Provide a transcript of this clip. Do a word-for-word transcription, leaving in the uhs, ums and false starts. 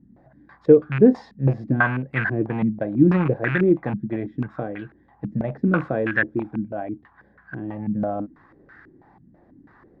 So this is done in Hibernate by using the Hibernate configuration file. It's an X M L file that we will write, and uh,